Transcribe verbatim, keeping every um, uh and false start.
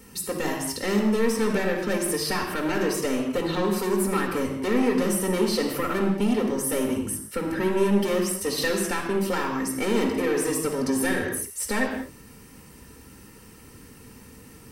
It's the best, and there's no better place to shop for Mother's Day than Whole Foods Market. They're your destination for unbeatable savings, from premium gifts to show-stopping flowers and irresistible desserts. Start